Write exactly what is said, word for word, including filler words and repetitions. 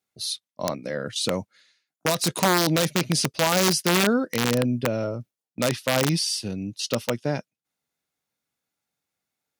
on there. So lots of cool knife making supplies there, and uh, knife vise and stuff like that.